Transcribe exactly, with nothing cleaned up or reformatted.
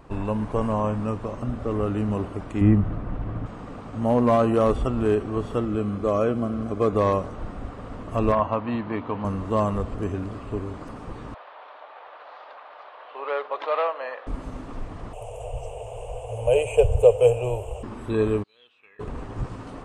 علمتنا إنك أنت العليم الحكيم مولاي صل وسلم دائما أبدا على حبيبك من زانت به السرور. سورہ بقرہ میں معیشت کا پہلو زیر